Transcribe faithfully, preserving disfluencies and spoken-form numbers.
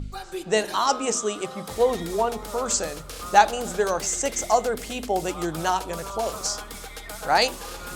then obviously if you close one person, that means there are six other people that you're not going to close, right?